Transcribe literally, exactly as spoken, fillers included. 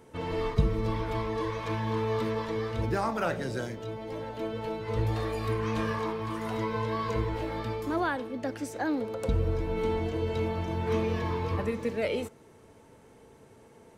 بدي عمرك يا زين؟ ما بعرف، بدك تسألني. حضرة الرئيس